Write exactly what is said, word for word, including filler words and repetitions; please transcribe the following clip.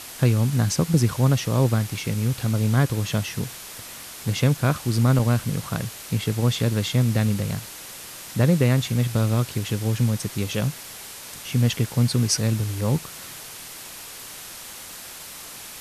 היום נעסוק בזיכרון השואה ובאנטישמיות המרימה את ראשה שוב. לשם כך הוזמן אורח מיוחד, יושב ראש יד ושם דני דיין. דני דיין שימש בעבר כיושב ראש מועצת יש"ע, שימש כקונסול ישראל בניו יורק,